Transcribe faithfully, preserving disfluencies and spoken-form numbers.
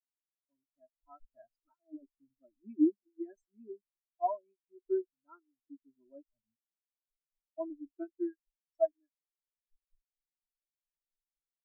podcast, not only to invite you, yes, you, all innkeepers and non-innkeepers alike, on this adventure segment